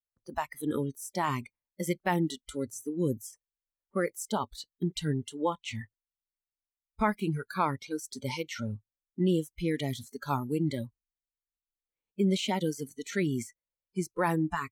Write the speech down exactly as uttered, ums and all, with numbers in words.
the back of an old stag as it bounded towards the woods, where it stopped and turned to watch her. Parking her car close to the hedgerow, Niamh peered out of the car window. In the shadows of the trees, his brown back